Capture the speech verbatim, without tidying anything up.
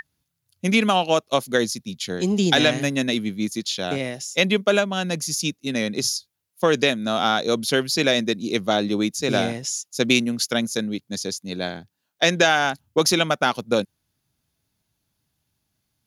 hindi na maka-caught off guard si teacher. Hindi na. Alam na niya na i-visit siya. Yes. And yung pala mga nagsisit in na yun is for them, no? Uh, i-observe sila and then i-evaluate sila. Yes. Sabihin yung strengths and weaknesses nila. And uh, wag silang matakot doon.